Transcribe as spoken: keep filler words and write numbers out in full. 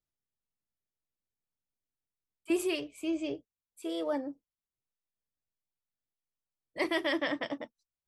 Sí, sí, sí, sí. Sí, bueno.